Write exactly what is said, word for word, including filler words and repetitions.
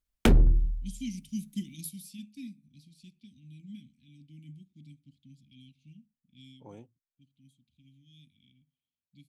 Parce que je trouve que la société, la société en elle-même, elle a donné beaucoup d'importance à l'argent et beaucoup Oui, d'importance au travail et de